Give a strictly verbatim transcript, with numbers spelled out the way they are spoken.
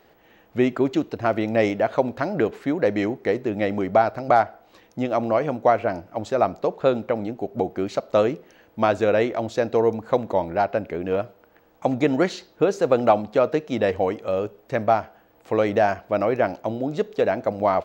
Vị cựu chủ tịch Hạ viện này đã không thắng được phiếu đại biểu kể từ ngày mười ba tháng ba, nhưng ông nói hôm qua rằng ông sẽ làm tốt hơn trong những cuộc bầu cử sắp tới, mà giờ đây ông Santorum không còn ra tranh cử nữa. Ông Gingrich hứa sẽ vận động cho tới kỳ đại hội ở Tampa, Florida và nói rằng ông muốn giúp cho đảng Cộng hòa